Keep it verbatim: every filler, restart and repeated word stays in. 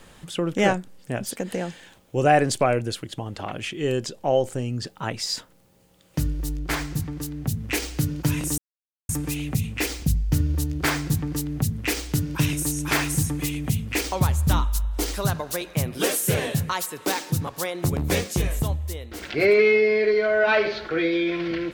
sort of trip. Yeah, yes. That's a good deal. Well, that inspired this week's montage. It's all things ice. Ice, baby. Ice, ice, baby. All right, stop, collaborate and listen. Ice is back with my brand new invention. Something. Get your ice cream.